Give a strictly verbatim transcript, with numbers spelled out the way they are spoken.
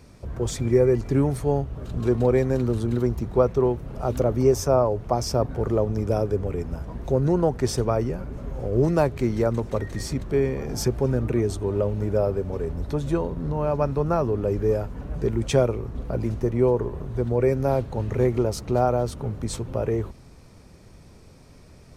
Posibilidad del triunfo de Morena en el dos mil veinticuatro atraviesa o pasa por la unidad de Morena. Con uno que se vaya o una que ya no participe, se pone en riesgo la unidad de Morena. Entonces yo no he abandonado la idea de luchar al interior de Morena con reglas claras, con piso parejo.